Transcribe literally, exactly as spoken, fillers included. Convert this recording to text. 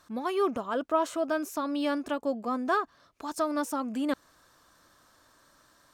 म यो ढल प्रशोधन संयन्त्रको गन्ध पचाउन सक्दिनँ।